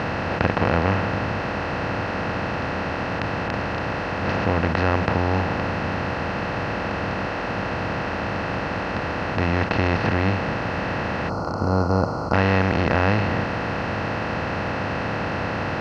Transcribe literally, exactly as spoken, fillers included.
like whatever. For example, the U K three, the I M E I.